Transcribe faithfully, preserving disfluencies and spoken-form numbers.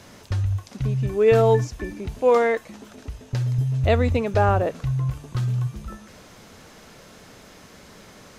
Beefy wheels, beefy fork, everything about it.